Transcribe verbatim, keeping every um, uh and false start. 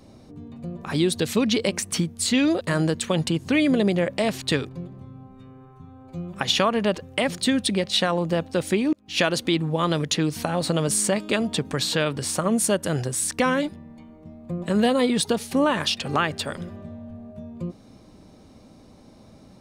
I used the Fuji X T two and the twenty-three millimeter f two. I shot it at f two to get shallow depth of field, shutter speed one over two thousand of a second to preserve the sunset and the sky, and then I used a flash to light turn.